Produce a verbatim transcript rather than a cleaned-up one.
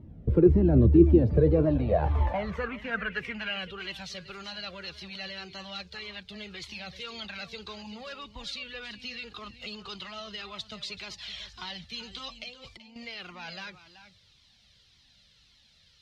Ofrece la noticia estrella del día. El Servicio de Protección de la Naturaleza SEPRONA de la Guardia Civil ha levantado acta y ha abierto una investigación en relación con un nuevo posible vertido incontrolado de aguas tóxicas al Tinto en Nerva. La